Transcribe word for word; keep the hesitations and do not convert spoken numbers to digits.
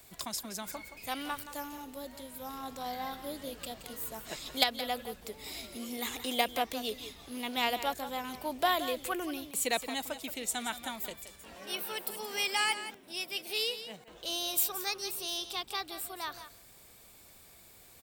On transmet aux enfants. Saint-Martin boit du vin dans la rue des Capucins. Il a bu la goutte. Il n'a pas payé. On l'a mis à la porte avec un coup bas, les polonais. C'est la première fois qu'il fait le Saint-Martin en fait. Il faut trouver l'âne. Il est écrit. Et son âne il fait caca de foulard.